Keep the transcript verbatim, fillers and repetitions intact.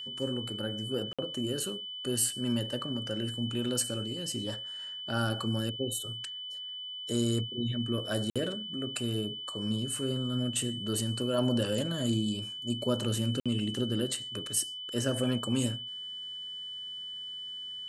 por lo que practico deporte y eso, pues mi meta como tal es cumplir las calorías y ya, ah, como de puesto. Eh, por ejemplo, ayer lo que comí fue en la noche doscientos gramos de avena y, y cuatrocientos mililitros de leche. Pues esa fue mi comida.